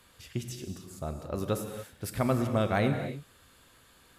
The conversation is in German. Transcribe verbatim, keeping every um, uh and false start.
Richtig interessant. Also das, das kann man sich mal rein